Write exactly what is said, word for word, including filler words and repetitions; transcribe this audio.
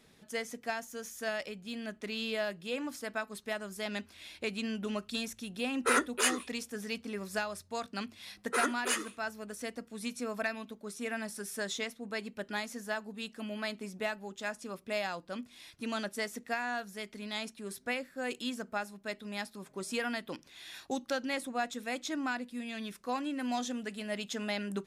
ЦСКА с един на три гейма все пак успя да вземе един домакински гейм, пред около триста зрители в зала Спортна. Така Марик запазва десета позиция във временното класиране с шест победи, петнайсет загуби и към момента избягва участие в плей-аута. Тима на ЦСКА взе тринайсети успех и запазва пето място в класирането. От днес обаче вече Марик Юнион и Вкони не можем да ги наричаме